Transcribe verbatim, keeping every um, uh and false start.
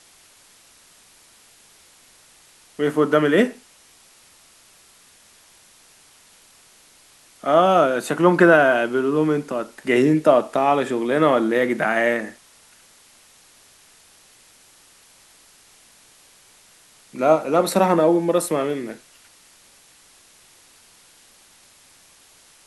وقف قدام الايه؟ اه شكلهم كده بيقولوا لهم انتوا هت- جايين تقطعوا على شغلنا ولا ايه يا جدعان؟ لا لا بصراحة انا اول مرة اسمع منك.